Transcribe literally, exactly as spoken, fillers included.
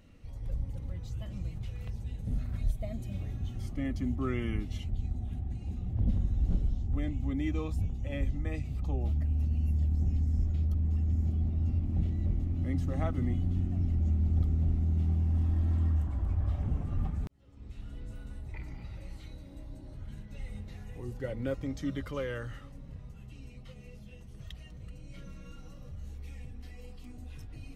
The, the bridge, Stanton Bridge. Stanton Bridge. Stanton Bridge. Bienvenidos a Mexico. Thanks for having me. We've got nothing to declare.